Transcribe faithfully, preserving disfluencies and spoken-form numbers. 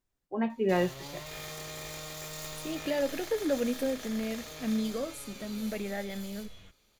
una actividad especial. Sí, claro, creo que es lo bonito de tener amigos y también variedad de amigos.